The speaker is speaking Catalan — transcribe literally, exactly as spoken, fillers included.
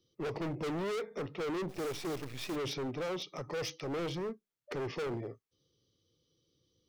La companyia actualment té les seves oficines centrals a Costa Mesa, Califòrnia.